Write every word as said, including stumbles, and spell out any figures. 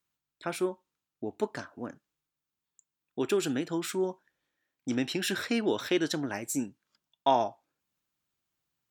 他说：“我不敢问。”我皱着眉头说：“你们平时黑我黑得这么来劲，哦，